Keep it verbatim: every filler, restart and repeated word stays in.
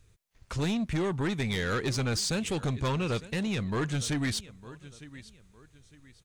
Clean, pure breathing air is an essential component of any emergency response.